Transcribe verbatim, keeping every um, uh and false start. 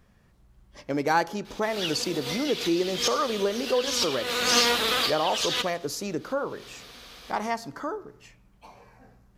And we got to keep planting the seed of unity. And then thirdly, let me go this direction. You got to also plant the seed of courage. Got to have some courage.